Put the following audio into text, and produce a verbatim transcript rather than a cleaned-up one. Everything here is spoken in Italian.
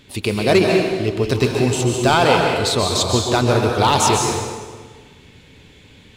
Finché magari le potrete consultare, che so, ascoltando Radio Classic.